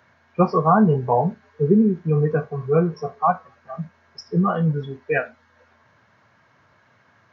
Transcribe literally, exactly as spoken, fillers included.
Schloss Oranienbaum, nur wenige Kilometer vom Wörlitzer Park entfernt, ist immer einen Besuch wert.